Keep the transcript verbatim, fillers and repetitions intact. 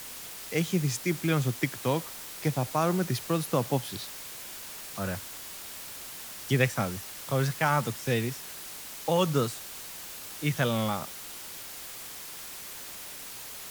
έχει βυζιστεί πλέον στο TikTok και θα πάρουμε τις πρώτες του απόψεις. Ωραία. Κοίταξε να δεις. Χωρίς καν να το ξέρεις, όντως ήθελα να